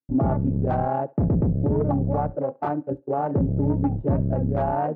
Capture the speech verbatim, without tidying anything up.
mabigat. Purong kwatro, pantas walang tubig siya't agad.